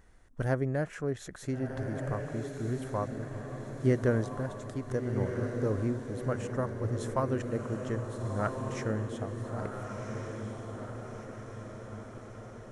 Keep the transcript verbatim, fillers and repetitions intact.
But having naturally succeeded to these properties through his father, he had done his best to keep them in order, though he was much struck with his father's negligence in not ensuring sound life.